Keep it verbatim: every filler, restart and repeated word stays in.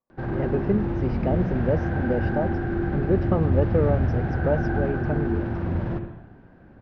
Er befindet sich ganz im Westen der Stadt und wird vom Veterans Expressway tangiert.